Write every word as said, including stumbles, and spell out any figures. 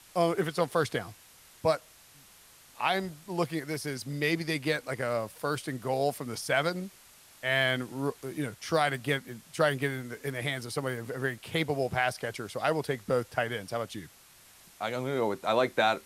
uh, if it's on first down. But I'm looking at this as maybe they get like a first and goal from the seven, and you know try to get try and get it in the, in the hands of somebody, a very capable pass catcher. So I will take both tight ends. How about you? I'm going to go with I like that